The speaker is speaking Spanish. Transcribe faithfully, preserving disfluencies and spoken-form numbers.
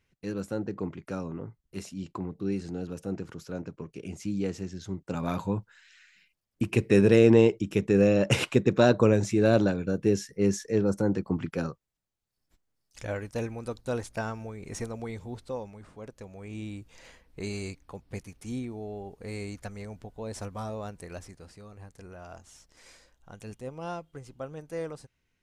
es bastante complicado, ¿no? Es, y como tú dices, ¿no? Es bastante frustrante porque en sí ya ese, ese es un trabajo y que te drene y que te da, que te paga con ansiedad, la verdad es, es, es bastante complicado. Claro, ahorita el mundo actual está muy, siendo muy injusto, o muy fuerte, o muy eh, competitivo, eh, y también un poco desalmado ante las situaciones, ante las, ante el tema principalmente de los